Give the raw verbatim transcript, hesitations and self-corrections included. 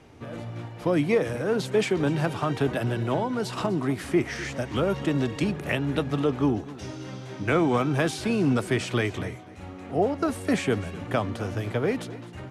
For years, fishermen have hunted an enormous hungry fish that lurked in the deep end of the lagoon. No one has seen the fish lately, or the fishermen, come to think of it.